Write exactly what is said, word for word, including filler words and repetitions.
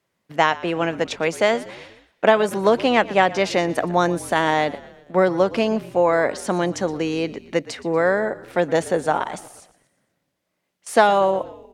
that be one of the choices. But I was looking at the auditions, and one said, we're looking for someone to lead the tour for This Is Us. So